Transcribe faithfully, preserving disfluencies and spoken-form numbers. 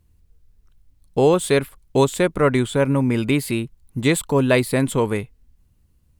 ਉਹ ਸਿਰਫ ਉਸੇ ਪ੍ਰੋਡੀਊਸਰ ਨੂੰ ਮਿਲਦੀ ਸੀ, ਜਿਸ ਕੋਲ ਲਾਇਸੈਂਸ ਹੋਵੇ.